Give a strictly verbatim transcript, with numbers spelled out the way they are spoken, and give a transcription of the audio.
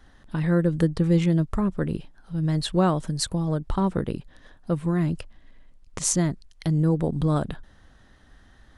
I heard of the division of property, of immense wealth and squalid poverty, of rank, descent, and noble blood.